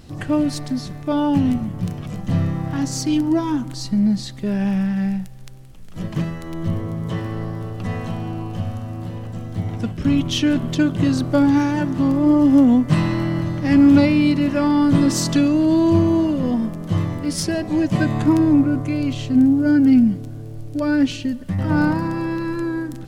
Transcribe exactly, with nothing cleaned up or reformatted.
Coast is falling, I see rocks in the sky. The preacher took his Bible and laid it on the stool. He said, with the congregation running, why should I